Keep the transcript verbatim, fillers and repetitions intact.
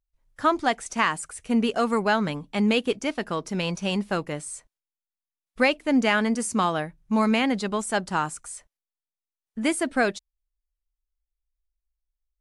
Complex tasks can be overwhelming and make it difficult to maintain focus. Break them down into smaller, more manageable subtasks. This approach